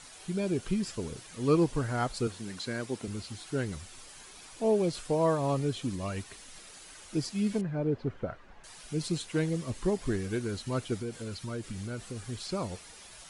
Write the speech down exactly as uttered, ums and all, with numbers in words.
He met her peacefully, a little perhaps as an example to Missus Stringham. Oh, as far on as you like. This even had its effect. Missus Stringham appropriated as much of it as might be meant for herself,